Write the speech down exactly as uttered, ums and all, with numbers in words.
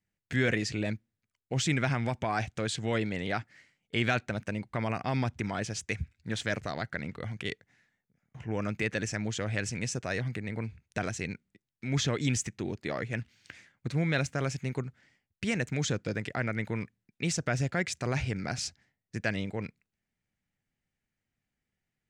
pyörii silleen osin vähän vapaaehtoisvoimin ja ei välttämättä niin kuin kamalan ammattimaisesti, jos vertaa vaikka niin kuin johonkin luonnontieteelliseen museoon Helsingissä tai johonkin niin kuin tällaisiin museoinstituutioihin. Mutta mun mielestä tällaiset niin kuin pienet museot jotenkin aina, niin kuin, niissä pääsee kaikista lähemmäs sitä niin kuin